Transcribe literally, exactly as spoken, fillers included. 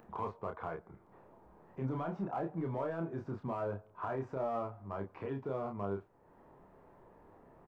Kostbarkeiten. In so manchen alten Gemäuern ist es mal heißer, mal kälter, mal